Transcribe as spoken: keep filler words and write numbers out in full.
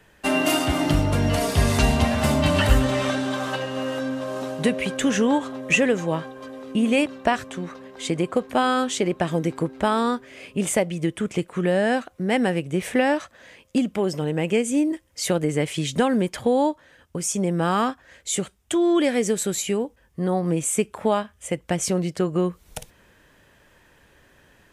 Depuis toujours, je le vois. Il est partout. Chez des copains, chez les parents des copains. Il s'habille de toutes les couleurs, même avec des fleurs. Il pose dans les magazines, sur des affiches dans le métro, au cinéma, sur tous les réseaux sociaux. Non, mais c'est quoi cette passion du Togo ?